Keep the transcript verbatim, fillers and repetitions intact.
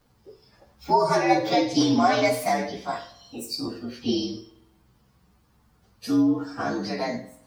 four hundred twenty minus seventy-five is two hundred fifty. two hundred